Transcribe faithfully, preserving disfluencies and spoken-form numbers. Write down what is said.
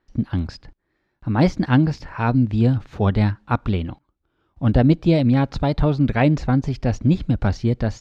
Angst? Am meisten Angst haben wir vor der Ablehnung. Und damit dir im Jahr zweitausenddreiundzwanzig das nicht mehr passiert, dass